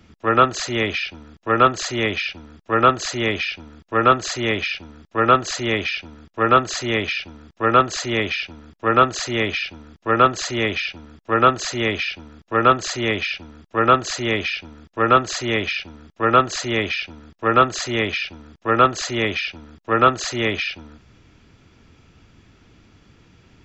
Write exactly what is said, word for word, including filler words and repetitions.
renunciation, renunciation, renunciation, renunciation, renunciation, renunciation, renunciation, renunciation, renunciation, renunciation, renunciation, renunciation, renunciation, renunciation, renunciation, renunciation, renunciation.